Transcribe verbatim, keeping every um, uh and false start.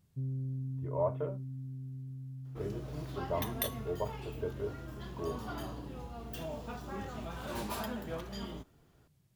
Die Orte bildeten zusammen das oberste Viertel Goes.